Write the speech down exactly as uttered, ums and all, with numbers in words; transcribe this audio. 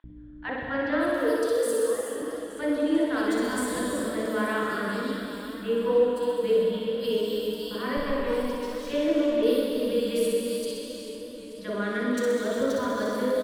अठवंजाह पंजवीह सालनि खां हुन द्वारा आहिनि जेको वेदगीत खे भारत जो कंहिं बि देश जी विदेशी जवाननि जो वधि खां वधि